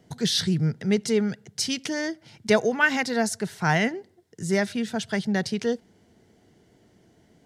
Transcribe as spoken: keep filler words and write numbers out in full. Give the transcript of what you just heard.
geschrieben mit dem Titel Der Oma hätte das gefallen. Sehr vielversprechender Titel.